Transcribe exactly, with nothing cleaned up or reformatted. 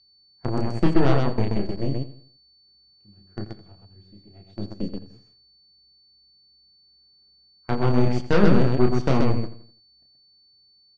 I want to figure out a way to link my current toddlers so you can actually see this. I want to experiment with some